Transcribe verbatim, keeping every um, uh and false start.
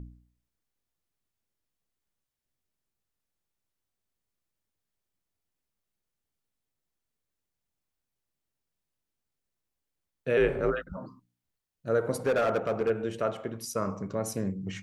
É, ela, ela é considerada padroeira do Estado do Espírito Santo. Então, assim, os